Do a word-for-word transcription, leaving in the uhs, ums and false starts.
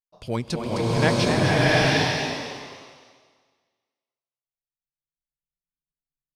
Point-to-point connection.